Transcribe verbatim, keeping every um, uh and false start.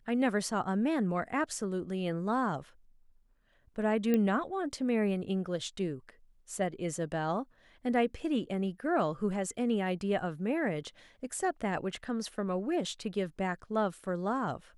I never saw a man more absolutely in love." "But I do not want to marry an English duke," said Isabel, "and I pity any girl who has any idea of marriage except that which comes from a wish to give back love for love."